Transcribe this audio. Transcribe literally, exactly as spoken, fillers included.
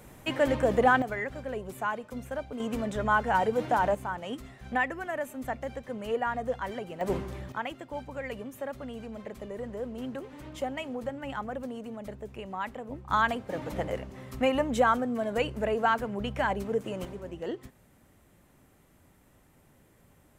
களுக்கு எதிரான வழக்குகளை விசாரிக்கும் சிறப்பு நீதிமன்றமாக அறிவித்த அரசாணை நடுவண் அரசின் சட்டத்துக்கு மேலானது அல்ல எனவும் அனைத்து கோப்புகளையும் சிறப்பு நீதிமன்றத்திலிருந்து மீண்டும் சென்னை முதன்மை அமர்வு நீதிமன்றத்துக்கே மாற்றவும் ஆணை பிறப்பித்தனர். மேலும் ஜாமீன் மனுவை விரைவாக முடிக்க அறிவுறுத்திய நீதிபதிகள்